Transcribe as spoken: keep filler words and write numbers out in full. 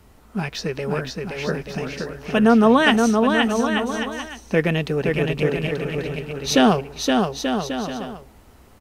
Actually, they were. Actually, they were. But nonetheless, nonetheless, nonetheless, they're going to do it again. They're going to do it again. So, so, so, so.